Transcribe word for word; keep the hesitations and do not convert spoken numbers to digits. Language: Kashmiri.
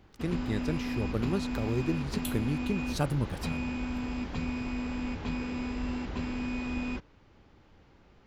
کن کینژن شعبن منٛز قواعدن ہنٛز کمی کِنۍ صدمہ گژھان۔